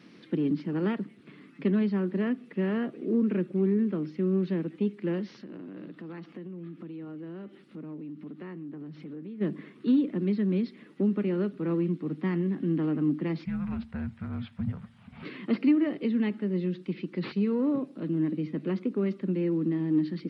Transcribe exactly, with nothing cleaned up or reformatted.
Experiència de l'art, que no és altre que un recull dels seus articles eh, que abasten un període prou important de la seva vida i, a més a més, un període prou important de la democràcia de l'estat espanyol. Escriure és un acte de justificació en un artista plàstic o és també una necessitat?